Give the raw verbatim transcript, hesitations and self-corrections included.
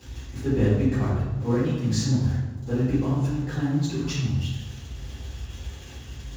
If the bed be carpet or anything similar, let it be often cleansed or changed.